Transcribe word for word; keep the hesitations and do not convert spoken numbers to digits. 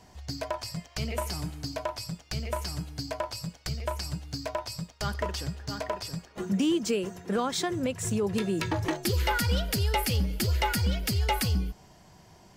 Enesam, Enesam, Enesam. Pakarchak, Pakarchak. D J Roshan Mix Yogi V. Bihari music.